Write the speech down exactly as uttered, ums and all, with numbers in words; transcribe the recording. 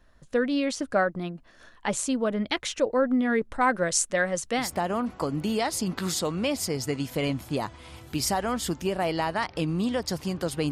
thirty years of gardening, I see what an extraordinary progress there has been. Estaron con días, incluso meses de diferencia. Pisaron su tierra helada en mil ochocientos veinte.